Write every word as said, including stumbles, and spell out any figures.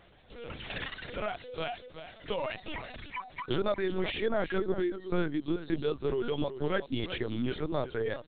Женатые мужчины, которые ведут себя за рулем аккуратнее, чем неженатые.